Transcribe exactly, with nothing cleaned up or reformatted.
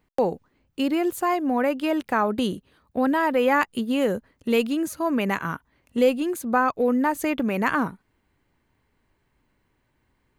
ᱚ ᱤᱨᱟᱹᱞ ᱥᱟᱭ ᱢᱚᱲᱮ ᱜᱮᱞ ᱠᱟᱣᱰᱤ ᱚᱱᱟ ᱨᱮᱭᱟᱜ ᱤᱭᱟᱹ ᱞᱮᱜᱤᱝᱥ ᱦᱚᱸ ᱢᱮᱱᱟᱜᱼᱟ ᱾ ᱞᱮᱜᱤᱝᱥ ᱵᱟ ᱳᱲᱱᱟ ᱥᱮᱴ ᱢᱮᱱᱟᱜᱼᱟ ?